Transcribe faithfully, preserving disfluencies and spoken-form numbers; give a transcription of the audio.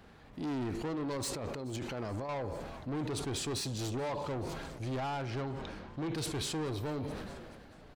E quando nós tratamos de carnaval, muitas pessoas se deslocam, viajam, muitas pessoas vão